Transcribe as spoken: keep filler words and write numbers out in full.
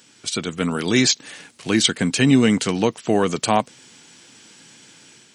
that have been released. Police are continuing to look for the top